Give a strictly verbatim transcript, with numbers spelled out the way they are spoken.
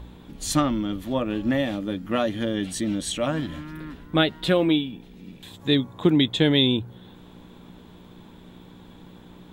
some of what are now the great herds in Australia. Mate, tell me, there couldn't be too many